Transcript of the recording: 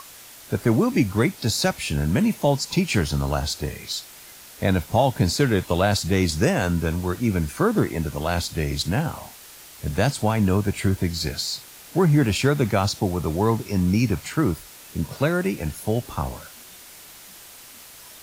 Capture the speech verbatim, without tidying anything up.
that there will be great deception and many false teachers in the last days. And if Paul considered it the last days then, then we're even further into the last days now. And that's why Know the Truth exists. We're here to share the gospel with a world in need of truth, in clarity and full power.